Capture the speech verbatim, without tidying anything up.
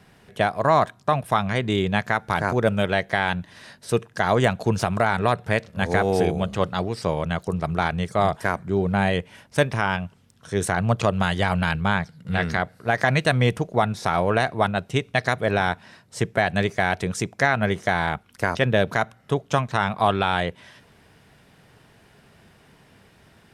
จะรอดต้องฟังให้ดีนะครับผ่านผู้ดำเนินรายการสุดเก๋าอย่างคุณสำราญรอดเพชรนะครับสื่อมวลชนอาวุโสนะคุณสำราญนี่ก็อยู่ในเส้นทางสื่อสารมวลชนมายาวนานมากนะครับรายการนี้จะมีทุกวันเสาร์และวันอาทิตย์นะครับเวลา สิบแปดนาฬิกา ถึง สิบเก้านาฬิกาเช่นเดิมครับทุกช่องทางออนไลน์